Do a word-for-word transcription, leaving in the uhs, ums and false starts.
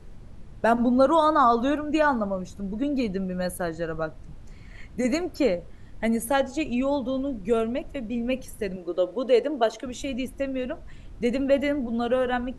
Ben bunları o an ağlıyorum diye anlamamıştım. Bugün girdim bir mesajlara baktım. Dedim ki hani sadece iyi olduğunu görmek ve bilmek istedim Guda. Bu dedim, başka bir şey de istemiyorum. Dedim ve dedim bunları öğrenmek